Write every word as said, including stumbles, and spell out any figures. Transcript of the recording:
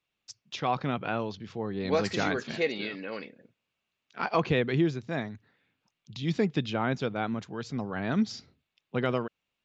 chalking up L's before games. Well, that's because like you were a kid and you didn't know anything. I, okay, but here's the thing. Do you think the Giants are that much worse than the Rams? Like, are the